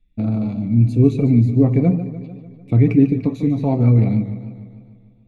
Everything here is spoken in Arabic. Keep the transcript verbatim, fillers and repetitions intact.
من سويسرا من اسبوع كده، فجيت لقيت الطقس هنا صعب قوي يعني.